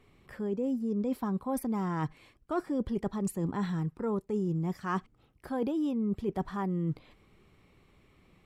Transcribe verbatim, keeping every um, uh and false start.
เคยได้ยินได้ฟังโฆษณาก็คือผลิตภัณฑ์เสริมอาหารโปรตีนนะคะเคยได้ยินผลิตภัณฑ์